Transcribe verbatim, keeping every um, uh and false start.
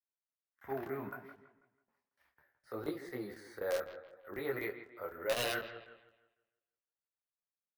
forum. So this is uh, really a rare